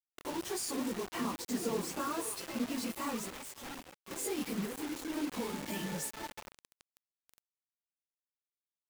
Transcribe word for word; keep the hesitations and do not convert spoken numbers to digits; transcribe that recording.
Ultra-soluble pouch dissolves fast and gives you thousands, so you can move them to important things.